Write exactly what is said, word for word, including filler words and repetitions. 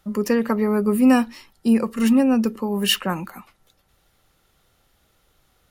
butelka białego wina i opróżniona do połowy szklanka.